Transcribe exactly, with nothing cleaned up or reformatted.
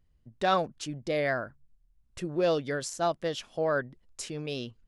Don't you dare to will your selfish hoard to me.